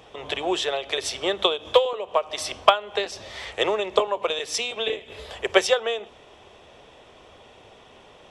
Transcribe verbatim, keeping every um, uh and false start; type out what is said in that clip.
Contribuyen al crecimiento de todos los participantes en un entorno predecible, especialmente